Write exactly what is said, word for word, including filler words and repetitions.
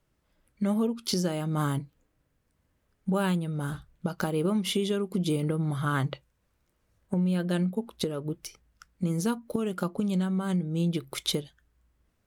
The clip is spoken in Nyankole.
noho orikukizayo amaani. Bwanyuma bakareeba omushaija orikugyenda omu muhanda. Omuyaga niko kugira guti: ninza kukworeka ku nyine amaani mingi kukukira.